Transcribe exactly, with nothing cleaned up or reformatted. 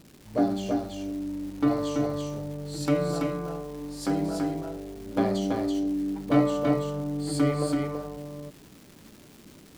baixo, baixo, baixo, baixo, cima, cima, cima, baixo, baixo, baixo, baixo, cima, cima.